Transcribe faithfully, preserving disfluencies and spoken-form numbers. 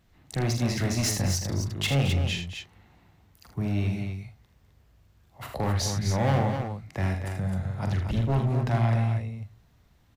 there is this resistance to change. We, of course, know that uh, other people will die,